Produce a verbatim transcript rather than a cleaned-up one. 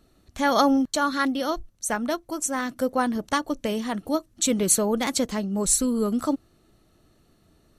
Theo ông Cho Han Diop, Giám đốc Quốc gia Cơ quan Hợp tác Quốc tế Hàn Quốc, chuyển đổi số đã trở thành một xu hướng không